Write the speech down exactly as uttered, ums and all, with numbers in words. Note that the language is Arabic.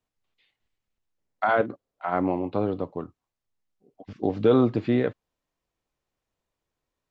قاعد قاعد منتظر ده كله. وف- وفضلت فيه.